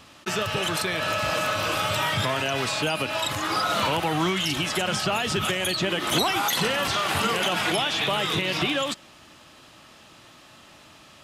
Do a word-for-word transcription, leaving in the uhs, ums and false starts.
Is up over Sanders. Carnell with seven. Omoruyi, he's got a size advantage and a great dish and a flush by Candido.